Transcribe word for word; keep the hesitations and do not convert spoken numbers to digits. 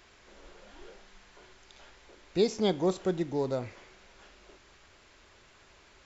песня господи года